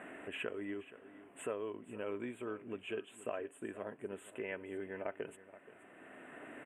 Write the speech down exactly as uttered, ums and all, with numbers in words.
to show you. So, you know, these are legit sites. These aren't going to scam you. You're not going to